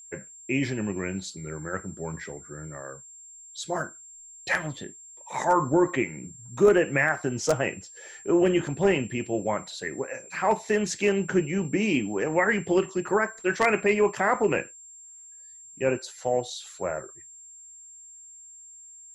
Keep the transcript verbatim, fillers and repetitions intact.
Asian immigrants and their American-born children are smart, talented, hardworking, good at math and science. When you complain, people want to say, how thin-skinned could you be? Why are you politically correct? They're trying to pay you a compliment. Yet it's false flattery.